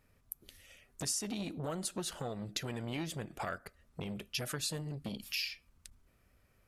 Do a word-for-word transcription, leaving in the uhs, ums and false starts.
The city once was home to an amusement park named Jefferson Beach.